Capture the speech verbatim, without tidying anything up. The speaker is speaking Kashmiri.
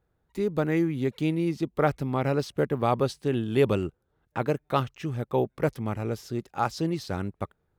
تہِ بنٲیِو یٔقیٖنی زِ پرٛٮ۪تھ مرحلَس پٮ۪ٹھ وابستہٕ لیبل، اگر کانٛہہ چھُ، ہٮ۪کَو پرٛٮ۪تھ مرحلَس سۭتۍ آسٲنی سان پکھ